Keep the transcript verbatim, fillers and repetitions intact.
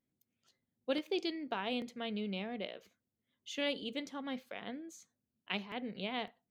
What if they didn't buy into my new narrative? Should I even tell my friends? I hadn't yet.